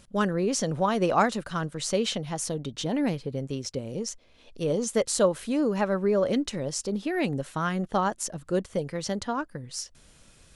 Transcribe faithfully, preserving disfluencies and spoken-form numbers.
One reason why the art of conversation has so degenerated in these days is that so few have a real interest in hearing the fine thoughts of good thinkers and talkers.